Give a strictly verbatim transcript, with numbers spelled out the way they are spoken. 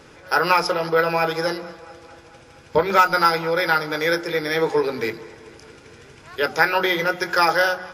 அருணாசலம் வேளமாலிகிதன் பொன்காந்தன் ஆகியோரை நான் இந்த நேரத்தில் நினைவு கொள்கின்றேன். தன்னுடைய இனத்துக்காக